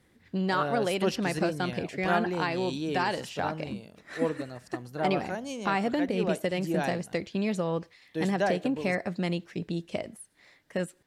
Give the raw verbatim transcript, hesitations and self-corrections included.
not related to my post on Patreon, I will. That is shocking. Anyway, I have been babysitting since I was thirteen years old and have taken care of many creepy kids. Because